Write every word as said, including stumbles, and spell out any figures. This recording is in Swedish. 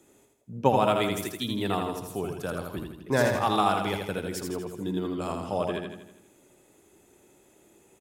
bara vinst, det är ingen annan som får ett jävla skit. Liksom. Alla arbetare liksom jobbar för minimumlön, har det